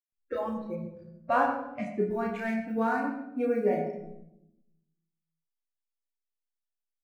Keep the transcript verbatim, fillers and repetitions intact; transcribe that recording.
daunting, but as the boy drank the wine, he relaxed.